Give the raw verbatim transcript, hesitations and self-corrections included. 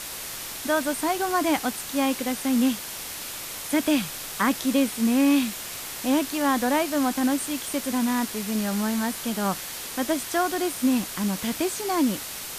どうぞ最後までお付き合いくださいね。さて、秋ですね。秋はドライブも楽しい季節だなというふうに思いますけど、私ちょうどですね、あの蓼科に